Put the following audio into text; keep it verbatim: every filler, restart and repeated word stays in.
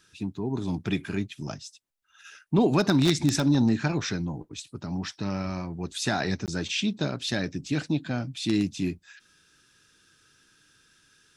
каким-то образом прикрыть власть. Ну, в этом есть, несомненно, и хорошая новость, потому что вот вся эта защита, вся эта техника, все эти